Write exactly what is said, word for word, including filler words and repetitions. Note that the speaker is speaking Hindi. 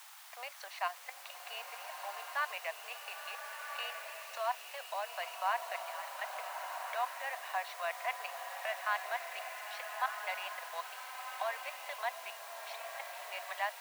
कश्मीर सुशासन की केंद्रीय भूमिका में रखने के लिए केंद्रीय स्वास्थ्य और परिवार कल्याण मंत्री डॉक्टर हर्षवर्धन ने प्रधानमंत्री श्रीमान नरेंद्र मोदी और वित्त मंत्री श्रीमती निर्मला